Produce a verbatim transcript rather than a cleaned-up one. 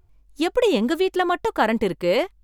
எப்படி எங்க வீட்ல மட்டும் கரண்ட் இருக்கு?